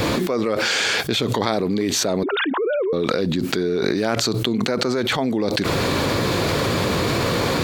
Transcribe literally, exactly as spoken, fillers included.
padra, és akkor három-négy számot együtt játszottunk, tehát az egy hangulati